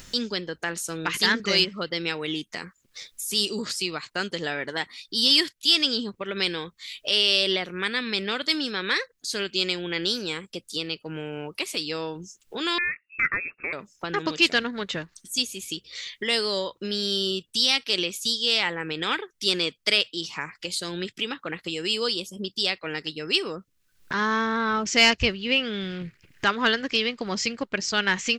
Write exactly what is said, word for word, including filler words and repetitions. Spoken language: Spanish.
Cinco en total son. Bastante. Cinco hijos de mi abuelita. Sí, uff, sí, bastantes, la verdad. Y ellos tienen hijos, por lo menos. Eh, la hermana menor de mi mamá solo tiene una niña que tiene como, qué sé yo, uno... Cuando ah, poquito, mucho. No es mucho. Sí, sí, sí. Luego, mi tía que le sigue a la menor tiene tres hijas, que son mis primas con las que yo vivo, y esa es mi tía con la que yo vivo. Ah, o sea que viven, estamos hablando que viven como cinco personas, cinco